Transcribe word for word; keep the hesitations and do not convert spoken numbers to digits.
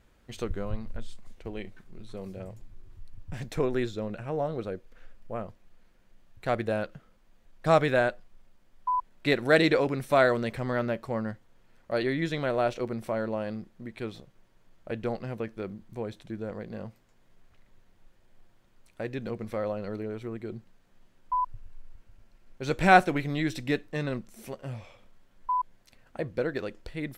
You're still going? I just totally zoned out. I totally zoned out. How long was I? Wow. Copy that. Copy that. Get ready to open fire when they come around that corner. Alright, you're using my last open fire line because I don't have like the voice to do that right now. I did an open fire line earlier. It was really good. There's a path that we can use to get in and... Fl oh. I better get like paid